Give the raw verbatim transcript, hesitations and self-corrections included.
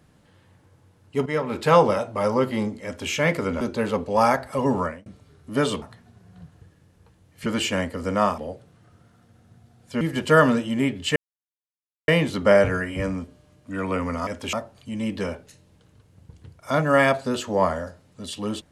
You'll be able to tell that by looking at the shank of the knob, that there's a black O-ring visible. If you're the shank of the knob, you've determined that you need to change the battery in your Luminox. At the shock, you need to unwrap this wire that's loose.